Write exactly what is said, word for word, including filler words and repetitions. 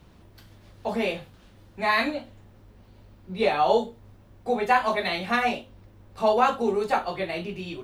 โอเคงั้นเดี๋ยวกูไปจ้างออร์แกไนซ์ให้เพราะว่ากูรู้จักออร์แกไนซ์ดีๆอยู่